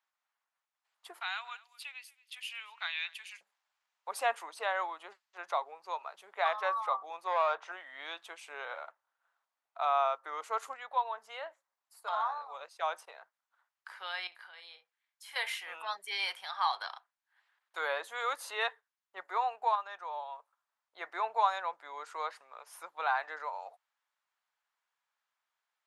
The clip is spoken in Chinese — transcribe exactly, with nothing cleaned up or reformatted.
就反正我这个就是我感觉就是我现在主线任务就是找工作嘛，就是感觉在找工作之余就是。呃，比如说出去逛逛街，算我的消遣。哦、可以可以，确实逛街也挺好的。嗯、对，就尤其也不用逛那种，也不用逛那种，比如说什么丝芙兰这种，